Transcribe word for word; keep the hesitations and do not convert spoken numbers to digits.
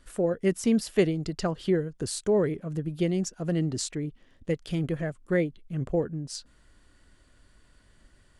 for it seems fitting to tell here the story of the beginnings of an industry that came to have great importance.